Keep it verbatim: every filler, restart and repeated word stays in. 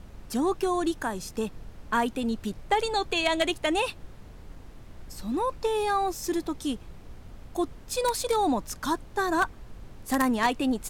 状況を理解して相手にぴったりの提案ができたね。その提案をするとき、こっちの資料も使ったらさらに相手に伝